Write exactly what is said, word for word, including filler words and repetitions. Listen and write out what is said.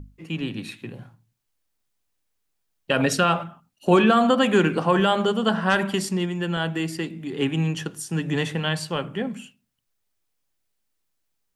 ile ilişkili. Ya mesela Hollanda'da görür. Hollanda'da da herkesin evinde neredeyse evinin çatısında güneş enerjisi var biliyor musun?